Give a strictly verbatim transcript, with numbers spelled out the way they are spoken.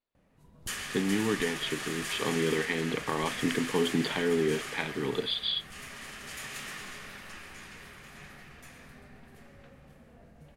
The newer dancer groups, on the other hand, are often composed entirely of padralists.